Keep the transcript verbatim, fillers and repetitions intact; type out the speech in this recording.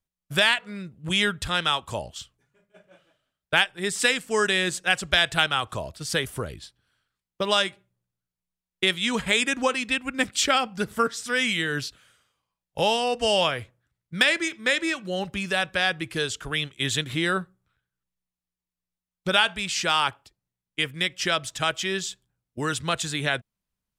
That and weird timeout calls. That his safe word is, that's a bad timeout call. It's a safe phrase. But, like, if you hated what he did with Nick Chubb the first three years, oh, boy. Maybe, maybe it won't be that bad because Kareem isn't here. But I'd be shocked if Nick Chubb's touches were as much as he had